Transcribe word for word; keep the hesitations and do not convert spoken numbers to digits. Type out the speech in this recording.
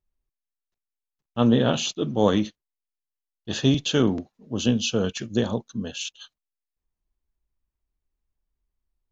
And he asked the boy if he too was in search of the alchemist.